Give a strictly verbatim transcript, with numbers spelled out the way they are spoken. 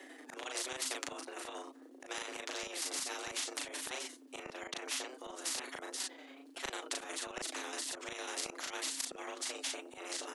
And what is most important of all, the man who believes in salvation through faith in the redemption or the sacraments cannot devote all his powers to realizing Christ's moral teaching in his life.